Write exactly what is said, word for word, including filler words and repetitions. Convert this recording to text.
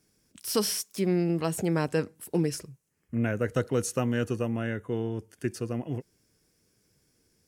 Co s tím vlastně máte v úmyslu? Ne, tak takhle tam je, to tam mají jako ty, co tam